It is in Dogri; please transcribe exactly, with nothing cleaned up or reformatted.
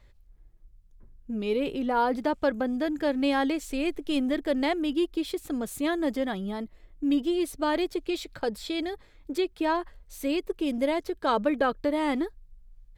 मेरे इलाज दा प्रबंधन करने आह्‌ले सेह्त केंदर कन्नै मिगी किश समस्यां नजर आइयां न। मिगी इस बारे च किश खदशे न जे क्या सेह्त केंदरै च काबल डाक्टर हैन।